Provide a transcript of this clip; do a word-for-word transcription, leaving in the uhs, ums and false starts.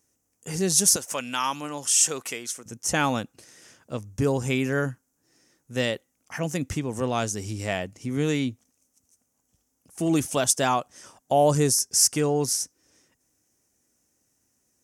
it is just a phenomenal showcase for the talent of Bill Hader that I don't think people realized that he had. He really fully fleshed out all his skills